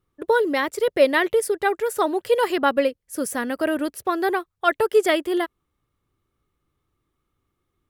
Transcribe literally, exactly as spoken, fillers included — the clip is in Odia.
ଫୁଟବଲ ମ୍ୟାଚ୍‌ରେ ପେନାଲ୍ଟି ସୁଟ୍ଆଉଟ୍‌ର ସମ୍ମୁଖୀନ ହେବାବେଳେ ସୁସାନଙ୍କର ହୃତ୍‌ସ୍ପନ୍ଦନ ଅଟକି ଯାଇଥିଲା।